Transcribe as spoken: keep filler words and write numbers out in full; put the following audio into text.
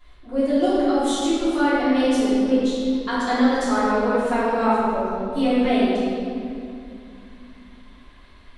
With a look of stupefied amazement which, at another time, I would have found laughable, he obeyed.